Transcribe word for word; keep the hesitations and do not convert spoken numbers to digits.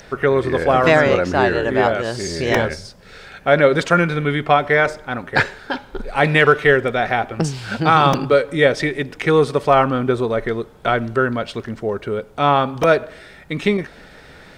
For Killers yeah. of the Flower Moon. Very excited about yes. this. Yes. yes. I know. This turned into the movie podcast. I don't care. I never care that that happens. Um, but yes, it, it, Killers of the Flower Moon does look like it. I'm very much looking forward to it. Um, but in King,